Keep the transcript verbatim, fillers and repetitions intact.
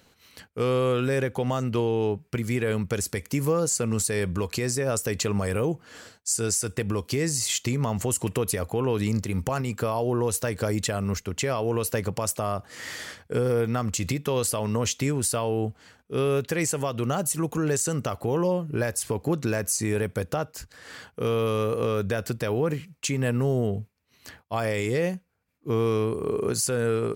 Le recomand o privire în perspectivă, să nu se blocheze, asta e cel mai rău, să, să te blochezi, știm, am fost cu toții acolo, intri în panică, aolo, stai că aici nu știu ce, aolo, stai că pe asta n-am citit-o sau nu știu, sau trebuie să vă adunați, lucrurile sunt acolo, le-ați făcut, le-ați repetat de atâtea ori, cine nu, aia e, să